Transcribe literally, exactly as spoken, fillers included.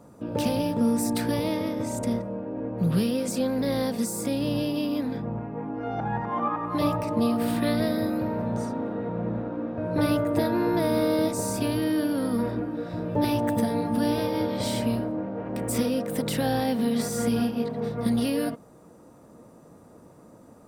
Cables twisted in ways you've never seen. Make new friends, make them miss you, make them wish you could take the driver's seat and you